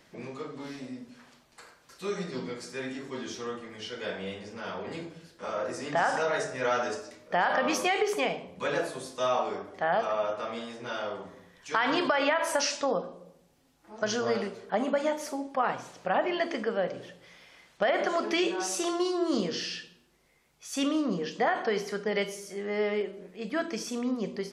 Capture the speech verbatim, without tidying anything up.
Ну, как бы, кто видел, как старики ходят широкими шагами, я не знаю. У них, а, извините, так. старость, не радость. Так, а, объясняй, объясняй. Болят суставы, а, там, я не знаю. Они боятся что? Пожилые люди. Они боятся упасть, правильно ты говоришь? Поэтому ты семенишь. Семенишь, да? То есть, вот, говорят, идет и семенит. То есть